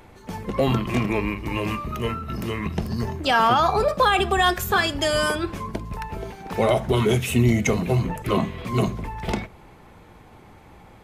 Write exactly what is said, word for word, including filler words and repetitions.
Ya onu bari bıraksaydın. Bırakmam, hepsini yiyeceğim.